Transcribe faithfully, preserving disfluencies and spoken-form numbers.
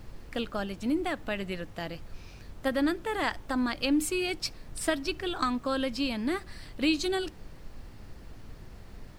Medical ಕಾಲೇಜಿನಿಂದ ಪಡೆದಿರುತ್ತಾರೆ. ತದನಂತರ ತಮ್ಮ M C H surgical ಆಂಕಾಲಜಿಯನ್ನು regional